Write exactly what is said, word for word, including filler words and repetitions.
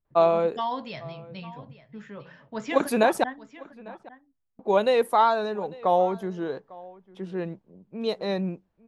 呃，糕点那那种，就是我其实很少，我只能想，但我只能想国内发的那种糕，就是就是面嗯